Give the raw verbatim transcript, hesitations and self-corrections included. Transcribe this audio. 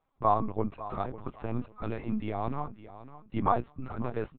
waren rund drei Prozent aller Indianer, die meisten an der West